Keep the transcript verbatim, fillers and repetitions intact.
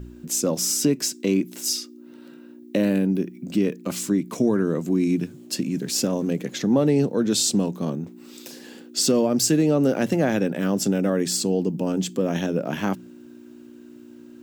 sell six eighths and get a free quarter of weed to either sell and make extra money or just smoke on. So I'm sitting on the, I think I had an ounce and I'd already sold a bunch, but I had a half.